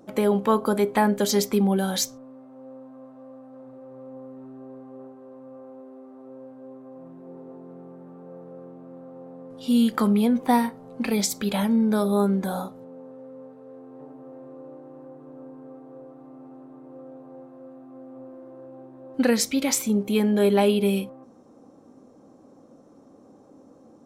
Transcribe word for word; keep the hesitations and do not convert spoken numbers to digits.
un poco de tantos estímulos. Y comienza respirando hondo. Respira sintiendo el aire